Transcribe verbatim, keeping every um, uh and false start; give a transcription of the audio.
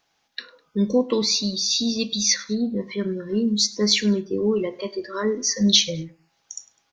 On compte aussi six épiceries, une infirmerie, une station météo et la cathédrale Saint-Michel.